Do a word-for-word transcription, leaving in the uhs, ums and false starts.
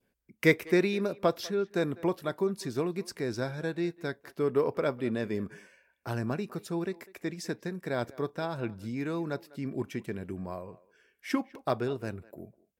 Ke kterým patřil ten plot na konci zoologické zahrady, tak to doopravdy nevím. Ale malý kocourek, který se tenkrát protáhl dírou, nad tím určitě nedumal. Šup a byl venku.